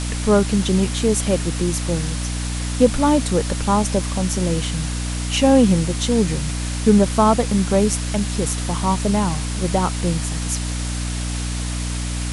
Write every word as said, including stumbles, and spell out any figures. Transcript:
broken Januccia's head with these words. He applied to it the plaster of consolation, showing him the children, whom the father embraced and kissed for half an hour without being satisfied.